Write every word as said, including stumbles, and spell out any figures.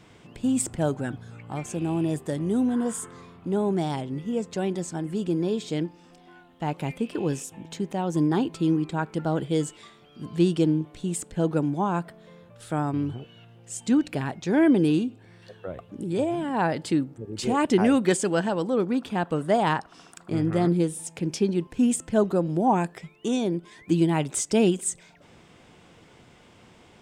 Peace Pilgrim, also known as the Numinous Nomad, and he has joined us on Vegan Nation. Back, I think it was two thousand nineteen, we talked about his vegan Peace Pilgrim walk from mm-hmm. Stuttgart, Germany. Right. Yeah, to Chattanooga, so we'll have a little recap of that. And mm-hmm. then his continued Peace Pilgrim walk in the United States.